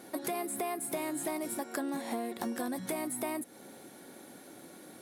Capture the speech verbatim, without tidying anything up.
Dance, dance, dance, and it's not gonna hurt. I'm gonna dance, dance.